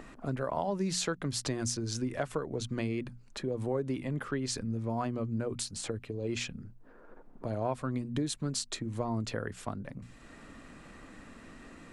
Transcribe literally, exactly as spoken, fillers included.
Under all these circumstances, the effort was made to avoid the increase in the volume of notes in circulation by offering inducements to voluntary funding.